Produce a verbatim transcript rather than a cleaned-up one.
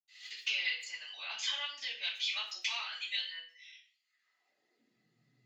어떻게 되는 거야? 사람들 그냥 비 맞고 가? 아니면은